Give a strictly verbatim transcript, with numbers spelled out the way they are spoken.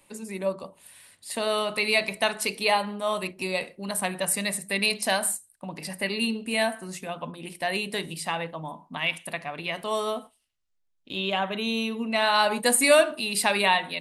No sé si loco. Yo tenía que estar chequeando de que unas habitaciones estén hechas, como que ya estén limpias. Entonces yo iba con mi listadito y mi llave como maestra que abría todo. Y abrí una habitación y ya había alguien.